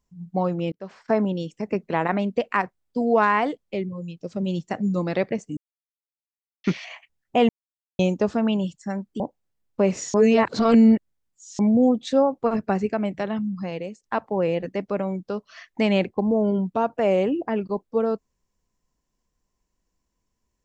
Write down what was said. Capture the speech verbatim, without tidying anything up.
movimiento feminista que claramente actual, el movimiento feminista no me representa. El movimiento feminista antiguo, pues odia- son, son mucho, pues básicamente a las mujeres a poder de pronto tener como un papel, algo